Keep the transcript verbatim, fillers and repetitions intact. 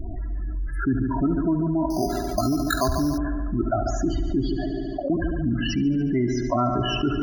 Für die Kontonummer auf Bankkarten wird absichtlich Code- und Maschinenlesbare Schrift